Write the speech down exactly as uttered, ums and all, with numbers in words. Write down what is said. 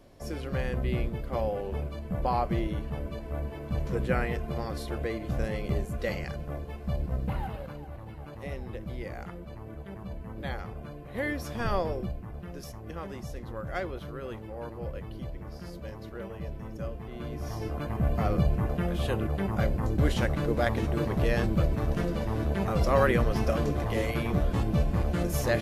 Scissorman being called Bobby, the giant monster baby thing, is Dan. And yeah. Now, here's how this how these things work. I was really horrible at keeping suspense, really, in these L Ps. I, I should have. I wish I could go back and do them again, but I was already almost done with the game. The session.